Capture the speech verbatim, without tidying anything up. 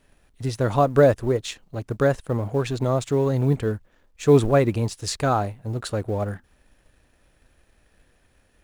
It is their hot breath which, like the breath from a horse's nostril in winter, shows white against the sky and looks like water.